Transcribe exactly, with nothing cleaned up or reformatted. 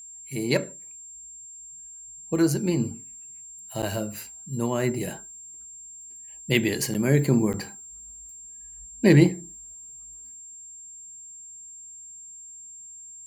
Yep. What does it mean? I have no idea. Maybe it's an American word. Maybe.